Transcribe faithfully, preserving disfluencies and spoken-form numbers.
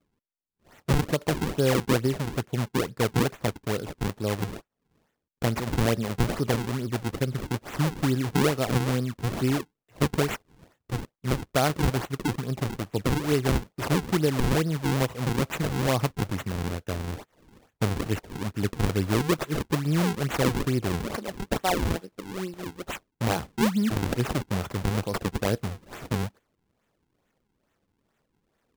Und ich glaube, das ist der, der wesentliche Punkt, der, der Druckfaktor ist mir, glaube ich, ganz entscheidend. Und dass du dann eben über die Temperatur zu viel höhere Einnahmen per se hättest, macht da, glaube ich, wirklich einen Unterschied. Wobei ihr ja so viele Läden wie noch in den letzten Jahren habt ihr diesmal ja gar nicht. Wenn ich richtig im Blick habe. Joghurt ist Berlin und Salcedo. Ja, mhm. Richtig gemacht, und noch aus der zweiten.